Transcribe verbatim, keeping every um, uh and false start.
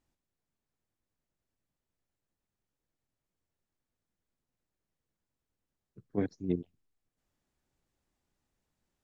Pues sí.